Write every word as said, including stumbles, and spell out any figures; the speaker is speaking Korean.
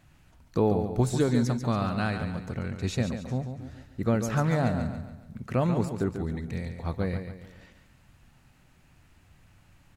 또 보수적인 성과나 이런 것들을 제시해놓고 이걸 상회하는 그런 모습들을 보이는 게 과거에